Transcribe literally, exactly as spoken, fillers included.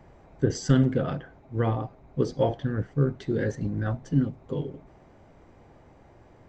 The sun god, Ra, was often referred to as a mountain of gold.